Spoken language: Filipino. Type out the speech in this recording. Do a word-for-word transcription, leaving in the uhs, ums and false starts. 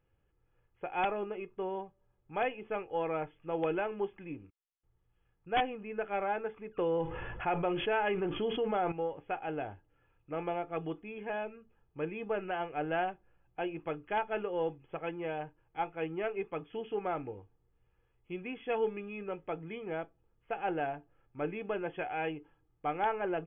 Sa araw na ito, may isang oras na walang Muslim na hindi nakaranas nito habang siya ay nagsusumamo sa ala ng mga kabutihan, maliban na ang ala ay ipagkakaloob sa kanya ang kanyang ipagsusumamo. Hindi siya humingi ng paglingap sa ala maliban na siya ay pangangalag